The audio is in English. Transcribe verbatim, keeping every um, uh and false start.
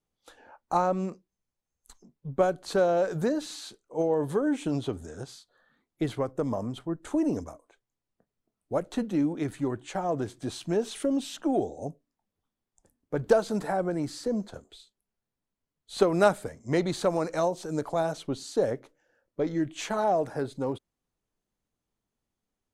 Um, but uh, this, or versions of this, is what the mums were tweeting about. What to do if your child is dismissed from school but doesn't have any symptoms. So nothing. Maybe someone else in the class was sick, but your child has no